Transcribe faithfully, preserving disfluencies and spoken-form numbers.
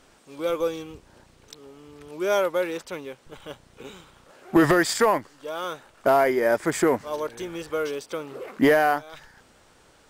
We are going. Um, we are very strong. We're very strong. Yeah. Ah, uh, yeah, for sure. Our team is very strong. Yeah. yeah.